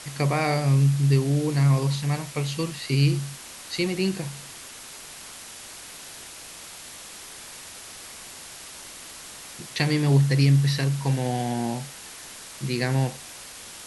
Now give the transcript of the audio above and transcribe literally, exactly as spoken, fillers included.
Capaz de una o dos semanas para el sur, sí, sí me tinca. Ya a mí me gustaría empezar como, digamos,